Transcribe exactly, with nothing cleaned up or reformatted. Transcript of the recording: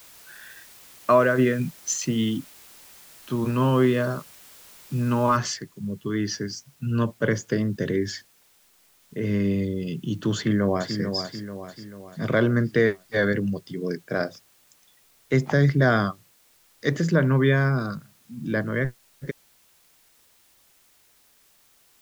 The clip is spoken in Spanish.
Ahora bien, si tu novia no hace como tú dices, no presta interés, eh, y tú sí lo haces, realmente debe haber un motivo detrás. Esta es la, esta es la novia, la novia